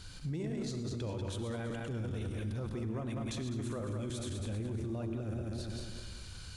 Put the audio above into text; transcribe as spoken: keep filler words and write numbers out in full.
Mia's and the dogs were out early and have been running to and fro most of the day with light lads.